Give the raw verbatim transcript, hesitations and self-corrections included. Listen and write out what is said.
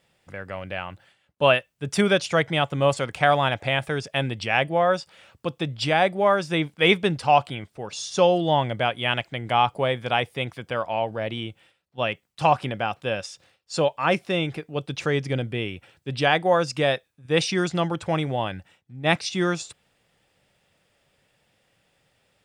they're going down. But the two that strike me out the most are the Carolina Panthers and the Jaguars. But the Jaguars, they've, they've been talking for so long about Yannick Ngakoue that I think that they're already like talking about this. So I think what the trade's going to be, the Jaguars get this year's number twenty-one, next year's